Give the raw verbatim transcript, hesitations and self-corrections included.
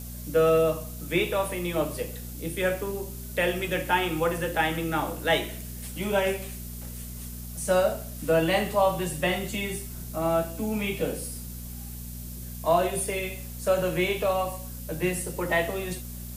the weight of any object. If you have to tell me the time, what is the timing now? Like you write, sir, the length of this bench is uh, two meters. Or you say, sir, the weight of this potato is